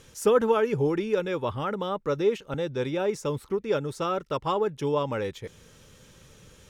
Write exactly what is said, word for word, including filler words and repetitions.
સઢવાળી હોડી અને વહાણમાં પ્રદેશ અને દરિયાઈ સંસ્કૃતિ અનુસાર તફાવત જોવા મળે છે.